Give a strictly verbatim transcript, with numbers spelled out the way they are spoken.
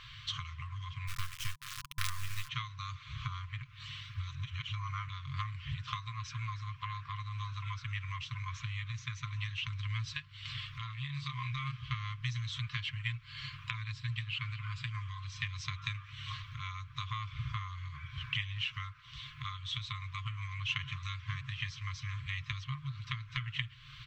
Çıxaraq laboratoriyaya çaldı. Bir özlük göçülen hem ithaldan asılın aradan kaldırması, minimallaştırılması, yerli istehsalın geliştirilmesi, yeni zamanda biznesin teşvikin dairesinin geliştirilmesiyle bağlı siyasetin daha geniş ve sözlerine daha ünvanlı şekilde hayata geçirmesine ihtiyaç var. Bu tabii ki